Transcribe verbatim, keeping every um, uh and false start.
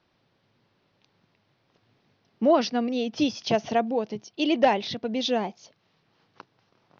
Можно мне идти сейчас работать или дальше побежать?